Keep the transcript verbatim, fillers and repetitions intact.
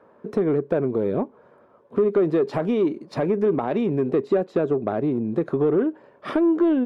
선택을 했다는 거예요. 그러니까 이제 자기 자기들 말이 있는데 찌아찌아족 말이 있는데 그거를 한글